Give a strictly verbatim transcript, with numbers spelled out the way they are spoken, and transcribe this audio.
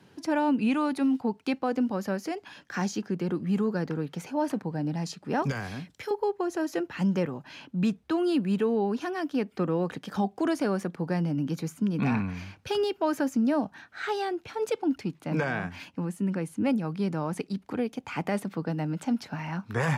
처럼 위로 좀 곱게 뻗은 버섯은 가시 그대로 위로 가도록 이렇게 세워서 보관을 하시고요. 네. 표고버섯은 반대로 밑동이 위로 향하도록 그렇게 거꾸로 세워서 보관하는 게 좋습니다. 음. 팽이버섯은요. 하얀 편지 봉투 있잖아요. 네. 못 쓰는 거 있으면 여기에 넣어서 입구를 이렇게 닫아서 보관하면 참 좋아요. 네.